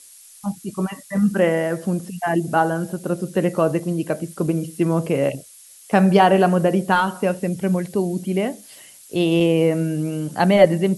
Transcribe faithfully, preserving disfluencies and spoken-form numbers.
Ma sì, come sempre funziona il balance tra tutte le cose, quindi capisco benissimo che cambiare la modalità sia sempre molto utile. E mm, a me, ad esempio,